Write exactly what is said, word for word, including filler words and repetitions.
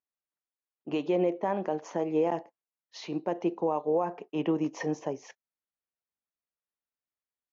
Gehienetan galtzaileak, sinpatikoagoak iruditzen zaiz.